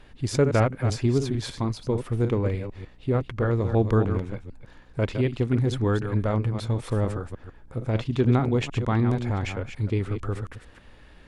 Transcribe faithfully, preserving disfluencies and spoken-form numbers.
He said that, as he was responsible for the delay, he ought to bear the whole burden of it, that he had given his word and bound himself forever, but that he did not wish to bind Natasha, and gave her perfect